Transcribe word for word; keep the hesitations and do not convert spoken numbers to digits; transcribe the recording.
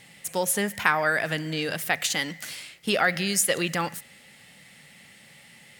expulsive power of a new affection. He argues that we don't